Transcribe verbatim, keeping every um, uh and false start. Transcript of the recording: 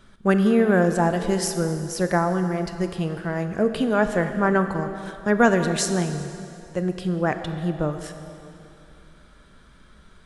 When he arose out of his swoon, Sir Gawain ran to the king, crying, "O King Arthur, mine uncle, my brothers are slain." Then the king wept, and he both.